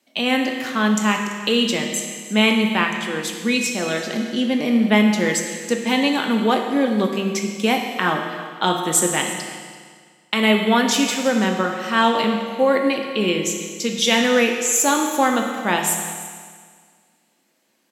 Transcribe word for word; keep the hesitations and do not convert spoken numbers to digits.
and contact agents, manufacturers, retailers, and even inventors, depending on what you're looking to get out of this event. And I want you to remember how important it is to generate some form of press